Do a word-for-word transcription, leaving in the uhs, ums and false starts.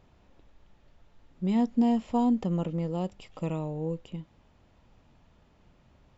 мятная фанта мармеладки караоке